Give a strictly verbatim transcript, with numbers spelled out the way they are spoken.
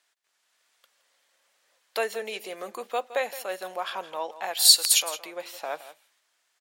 Doeddwn i ddim yn gwybod beth oedd yn wahanol ers y tro diwethaf.